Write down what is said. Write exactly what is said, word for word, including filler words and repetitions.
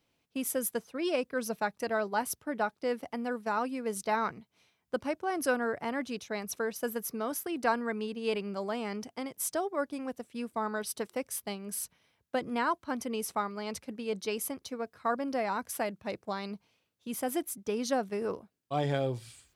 He says the three acres affected are less productive and their value is down. The pipeline's owner, Energy Transfer, says it's mostly done remediating the land and it's still working with a few farmers to fix things. But now Puntini's farmland could be adjacent to a carbon dioxide pipeline. He says it's deja vu. I have